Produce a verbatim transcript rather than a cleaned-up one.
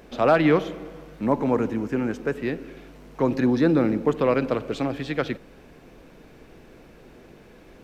Salarios, no como retribución en especie, contribuyendo en el impuesto a la renta a las personas físicas y